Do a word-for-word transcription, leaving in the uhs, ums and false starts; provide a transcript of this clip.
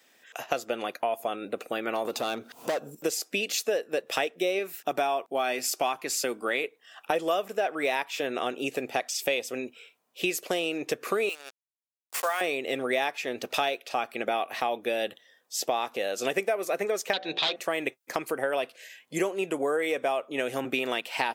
has been like off on deployment all the time. But the speech that, that Pike gave about why Spock is so great, I loved that reaction on Ethan Peck's face when he's playing T'Pring, crying in reaction to Pike talking about how good Spock is. And I think that was I think that was Captain Pike trying to comfort her, like, you don't need to worry about, you know, him being like happy